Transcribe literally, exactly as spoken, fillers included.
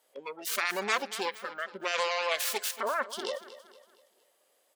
And then we found another kid from Montgomery, a sixth floor kid.